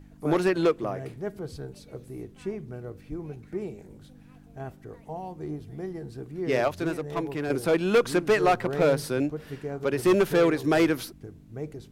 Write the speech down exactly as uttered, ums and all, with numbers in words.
And what does it look like? The magnificence of the achievement of human beings after all these millions of years. Yeah, often as a pumpkin. So it looks a bit like a person, but it's in the field, it's made of... To make us